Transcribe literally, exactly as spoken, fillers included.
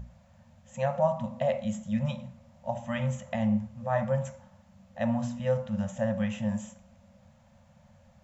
Singapore to add its unique offerings and vibrant atmosphere to the celebrations.